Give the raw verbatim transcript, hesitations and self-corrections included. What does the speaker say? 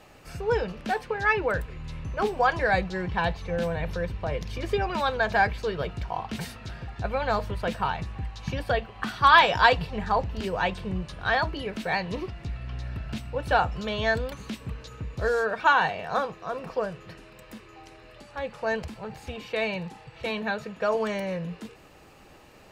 Saloon, that's where I work. No wonder I grew attached to her when I first played. She's the only one that actually, like, talks. Everyone else was like, hi. She was like, hi, I can help you. I can, I'll be your friend. What's up, mans? Or, hi, I'm, I'm Clint. Hi, Clint. Let's see Shane. Shane, how's it going?